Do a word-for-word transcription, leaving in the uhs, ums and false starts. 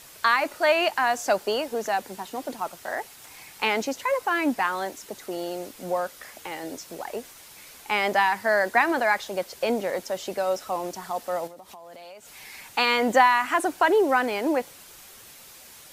I play uh, Sophie, who's a professional photographer, and she's trying to find balance between work and life. And uh, her grandmother actually gets injured, so she goes home to help her over the holidays, and uh, has a funny run-in with